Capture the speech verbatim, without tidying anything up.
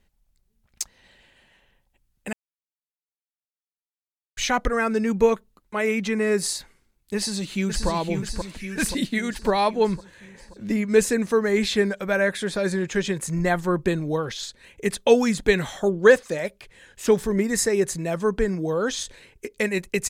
And I'm shopping around the new book. My agent is, this is a huge this problem. Is a huge, this is a huge, this is a huge problem. The misinformation about exercise and nutrition, it's never been worse. It's always been horrific. So for me to say it's never been worse, and it, it's